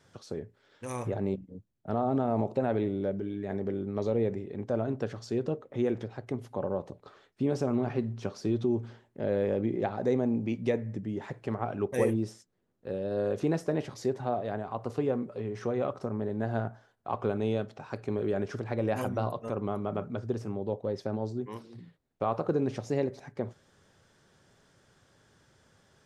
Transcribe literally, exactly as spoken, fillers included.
شخصيه. اه. يعني انا انا مقتنع بال... بال... يعني بالنظريه دي. انت لو انت شخصيتك هي اللي بتتحكم في قراراتك. في مثلا واحد شخصيته آه، بي- دايما بجد بيحكم عقله ايوه. كويس. آه، في ناس تانية شخصيتها يعني عاطفيه شويه اكتر من انها عقلانيه، بتتحكم يعني تشوف الحاجه اللي هي حباها فاهمك اكتر اه. ما, ما, ما تدرس الموضوع كويس. فاهم قصدي؟ مم. فاعتقد ان الشخصيه هي اللي بتتحكم